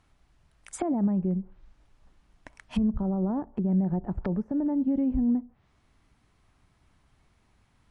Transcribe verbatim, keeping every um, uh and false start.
Сәлам, Айгөл. Һин ҡалала йәмәғәт автобусы менән йөрөйһеңме?